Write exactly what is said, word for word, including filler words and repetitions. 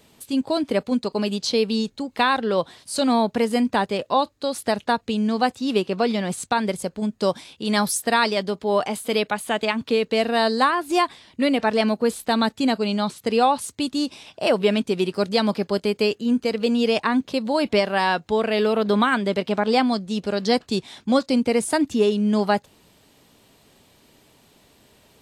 Questi incontri, appunto, come dicevi tu Carlo, sono presentate otto start-up innovative che vogliono espandersi appunto in Australia dopo essere passate anche per l'Asia. Noi ne parliamo questa mattina con i nostri ospiti e ovviamente vi ricordiamo che potete intervenire anche voi per porre loro domande, perché parliamo di progetti molto interessanti e innovativi.